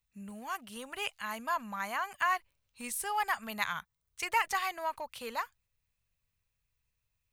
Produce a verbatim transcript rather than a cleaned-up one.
ᱱᱚᱶᱟ ᱜᱮᱢ ᱨᱮ ᱟᱭᱢᱟ ᱢᱟᱸᱭᱟᱸᱝ ᱟᱨ ᱦᱤᱸᱥᱟᱹᱣᱟᱱᱟᱜ ᱢᱮᱱᱟᱜᱼᱟ ᱾ ᱪᱮᱫᱟᱜ ᱡᱟᱦᱟᱸᱭ ᱱᱚᱶᱟ ᱠᱚ ᱠᱷᱮᱞᱟ ?